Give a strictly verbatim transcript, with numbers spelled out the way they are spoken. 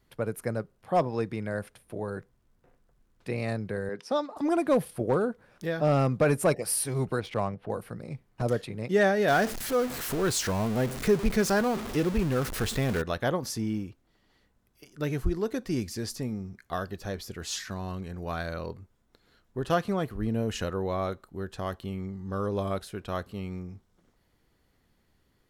but it's going to probably be nerfed for standard. So I'm, I'm going to go four. Yeah. Um, but it's like a super strong four for me. How about you, Nate? Yeah, yeah. I feel like four is strong. Like, because I don't, it'll be nerfed for standard. Like, I don't see, like, if we look at the existing archetypes that are strong in Wild, we're talking like Reno, Shudderwock, we're talking Murlocs, we're talking